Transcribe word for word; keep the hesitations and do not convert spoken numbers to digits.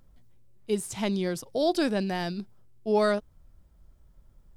is ten years older than them, or